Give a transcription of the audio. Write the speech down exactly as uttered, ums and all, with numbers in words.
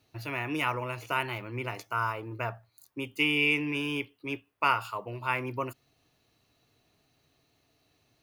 ใช่ไหมมึงอยากลงสไตล์ไหนมันมีหลายสไตล์มีแบบมีจีนมีมีป่าเขาพงไพรมีบน